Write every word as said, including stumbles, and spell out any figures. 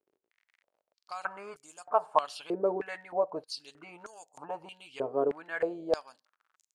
Qqaren-iyi-d ilaq ad farṣeɣ imawlan-iw akked tlelli-inu uqbel ad inigeɣ ɣer win ara iyi-yaɣen.